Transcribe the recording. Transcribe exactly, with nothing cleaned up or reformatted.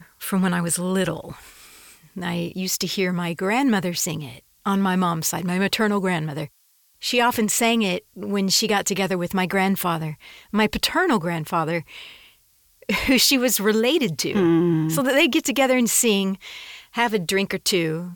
from when I was little. I used to hear my grandmother sing it on my mom's side, my maternal grandmother. She often sang it when she got together with my grandfather, my paternal grandfather, who she was related to. Mm. So that they'd get together and sing, have a drink or two,